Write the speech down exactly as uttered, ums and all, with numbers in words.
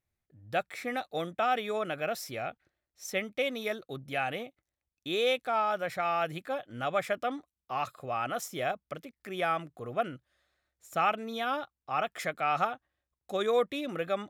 दक्षिणओण्टारियोनगरस्य सेण्टेनियल् उद्याने एकादशाधिकनवशतं आह्वानस्य प्रतिक्रियां कुर्वन् सार्नियाआरक्षकाः कोयोटीमृगम्